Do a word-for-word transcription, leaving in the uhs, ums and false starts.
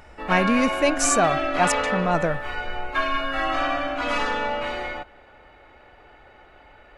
Why do you think so? Asked her mother.